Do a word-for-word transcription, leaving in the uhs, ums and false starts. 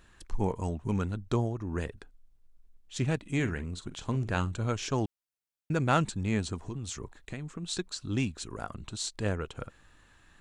The poor old woman adored red. She had earrings which hung down to her shoulders. The mountaineers of Hunsrück came from six leagues around to stare at her.